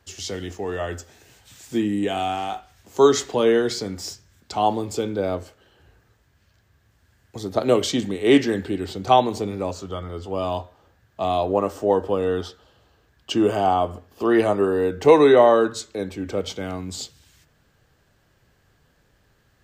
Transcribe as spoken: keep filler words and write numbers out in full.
for seventy-four yards. The uh, first player since Tomlinson to have was it no excuse me Adrian Peterson. Tomlinson had also done it as well. Uh, one of four players to have three hundred total yards and two touchdowns.